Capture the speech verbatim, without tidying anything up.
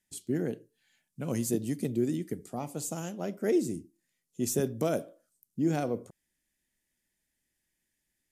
Spirit. No, he said, you can do that. You can prophesy like crazy. He said, but you have a